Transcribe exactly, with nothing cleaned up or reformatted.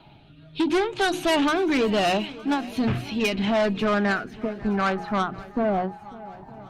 He didn't feel so hungry though, not since he had heard Jordan outspoken noise from upstairs.